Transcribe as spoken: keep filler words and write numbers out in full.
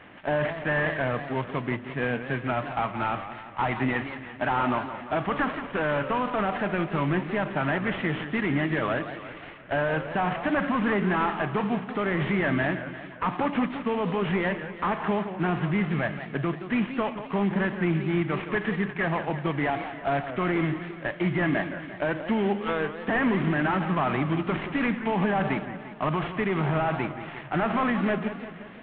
chce pôsobiť cez nás a v nás aj dnes ráno. Počas tohoto nadchádzajúceho mesiaca, najbližšie štyri nedele, sa chceme pozrieť na dobu, v ktorej žijeme a počuť slovo Božie, ako nás vyzve do týchto konkrétnych dní, do špecifického obdobia, ktorým ideme. Tú tému sme nazvali, budú to štyri pohľady, alebo štyri vhľady. A nazvali sme